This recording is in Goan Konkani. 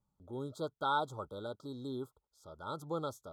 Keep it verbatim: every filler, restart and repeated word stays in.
गोंयच्या ताज हॉटेलांतली लिफ्ट सदांच बंद आसता.